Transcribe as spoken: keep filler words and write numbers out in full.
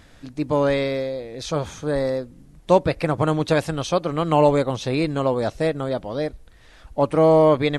el tipo de esos eh, topes que nos ponemos muchas veces nosotros, ¿no? No lo voy a conseguir, no lo voy a hacer, no voy a poder. Otros vienen